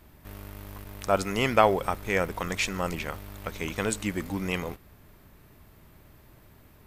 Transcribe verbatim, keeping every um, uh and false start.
That is the name that will appear on the connection manager. Okay, you can just give a good name of